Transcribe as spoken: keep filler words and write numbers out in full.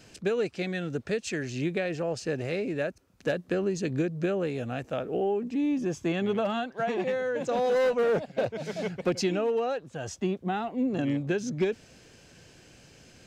Billy came into the pictures, you guys all said, hey, that, that Billy's a good Billy. And I thought, oh, geez, it's the end of the hunt right here. It's all over. But you know what? It's a steep mountain, and yeah. This is good.